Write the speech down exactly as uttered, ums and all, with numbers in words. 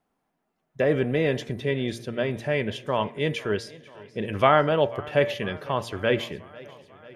David Minge continues to maintain a strong interest in environmental protection and conservation.